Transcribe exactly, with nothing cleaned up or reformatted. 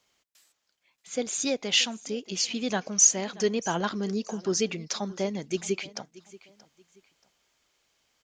Celle-ci était chantée et suivie d'un concert donné par l'harmonie composée d'une trentaine d'exécutants.